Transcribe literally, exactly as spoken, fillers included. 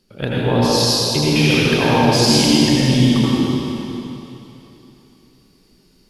and was initially called the C and E group.